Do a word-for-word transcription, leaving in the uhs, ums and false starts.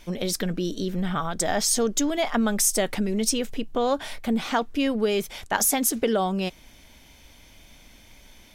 it is going to be even harder. So doing it amongst a community of people can help you with that sense of belonging.